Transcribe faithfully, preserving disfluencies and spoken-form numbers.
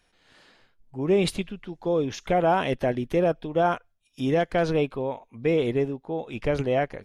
Gure institutuko euskara eta literatura irakasgaiko B ereduko ikasleak